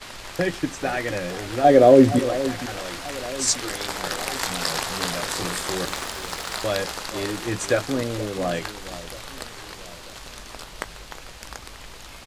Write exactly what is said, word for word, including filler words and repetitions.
It's not gonna. It's not gonna always be like that kind of like scream or you know, that sort of force. But it, it's definitely like.